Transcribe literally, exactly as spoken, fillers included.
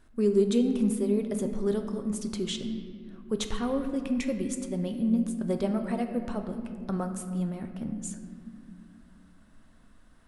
Religion considered as a political institution, which powerfully contributes to the maintenance of the democratic republic amongst the Americans.